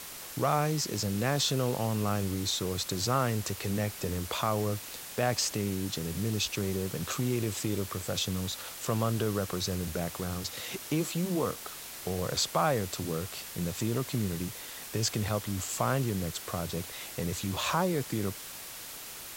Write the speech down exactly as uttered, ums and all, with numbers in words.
Rise is a national online resource designed to connect and empower backstage and administrative and creative theater professionals from underrepresented backgrounds. If you work or aspire to work in the theater community, this can help you find your next project. And if you hire theater